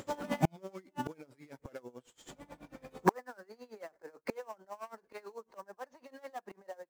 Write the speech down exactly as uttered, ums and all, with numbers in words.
Muy buenos días para vos. Buenos días, pero qué honor, qué gusto. Me parece que no es la primera vez